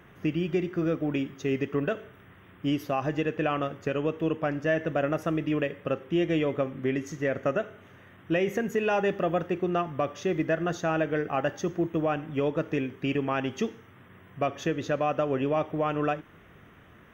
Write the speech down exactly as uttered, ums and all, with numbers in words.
സ്ഥിരീകരിക്കുക കൂടി ചെയ്തിട്ടുണ്ട്. ഈ സാഹചര്യത്തിലാണ് ചെറുവത്തൂർ പഞ്ചായത്ത് ഭരണസമിതിയുടെ പ്രത്യേക യോഗം വിളിച്ചു ചേർത്തത്. ലൈസൻസ് ഇല്ലാതെ പ്രവർത്തിക്കുന്ന ഭക്ഷ്യവിതരണശാലകൾ അടച്ചുപൂട്ടുവാൻ യോഗത്തിൽ തീരുമാനിച്ചു. ഭക്ഷ്യവിഷബാധ ഒഴിവാക്കുവാനുള്ള